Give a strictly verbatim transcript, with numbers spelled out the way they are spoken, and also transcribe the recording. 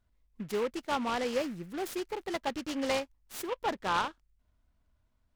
ஜோதிகா மாலைய இவ்ளோ சீக்கிரத்துல கட்டிட்டீங்களே, சூப்பர்க்கா.